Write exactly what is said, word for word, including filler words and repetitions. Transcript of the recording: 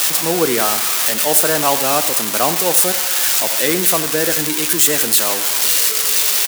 vermoorden, ja, en offer hem aldaar tot een brandoffer op een van de bergen die ik u zeggen zal.